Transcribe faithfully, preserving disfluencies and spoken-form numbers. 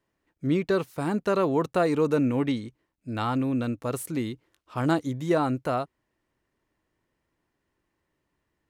metre fan ಥರ ಓಡ್ತಾ ಇರೋದನ್ ನೋಡಿ ನಾನು ನನ್ ಪರ್ಸ್ಲಿ ಹಣ ಇದ್ಯಾ ಅಂತ